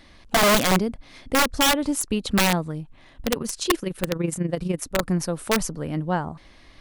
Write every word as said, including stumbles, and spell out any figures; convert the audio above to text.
When he ended, they applauded his speech mildly, but it was chiefly for the reason that he had spoken so forcibly and well.